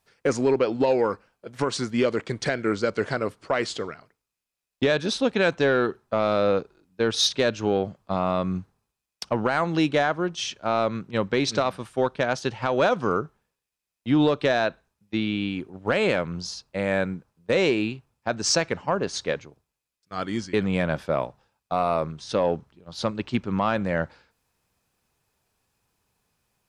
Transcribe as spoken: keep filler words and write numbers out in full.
is a little bit lower versus the other contenders that they're kind of priced around. Yeah, just looking at their uh, their schedule, um, around league average, um, you know, based mm-hmm. off of forecasted. However, you look at the Rams, and they have the second hardest schedule. It's not easy in the N F L. Um, so, you know, something to keep in mind there.